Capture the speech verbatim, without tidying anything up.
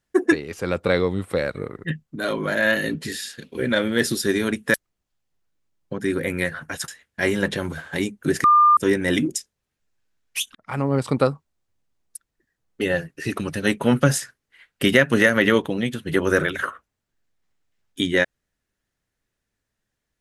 Sí, se la tragó mi perro. No manches. Bueno, a mí me sucedió ahorita, como te digo, en, el- ahí en la chamba. Ahí es que estoy en el I M S S. Ah, no me habías contado. Mira, es que como tengo ahí compas, que ya pues ya me llevo con ellos, me llevo de relajo. Y ya